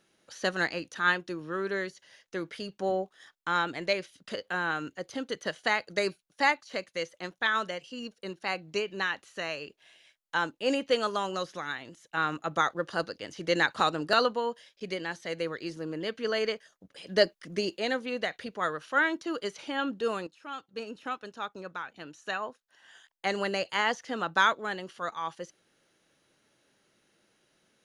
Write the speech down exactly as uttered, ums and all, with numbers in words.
seven or eight times through Reuters, through people, um, and they've c- um, attempted to fact they've fact checked this and found that he in fact did not say um, anything along those lines um, about Republicans. He did not call them gullible. He did not say they were easily manipulated. The the interview that people are referring to is him doing Trump, being Trump and talking about himself. And when they asked him about running for office,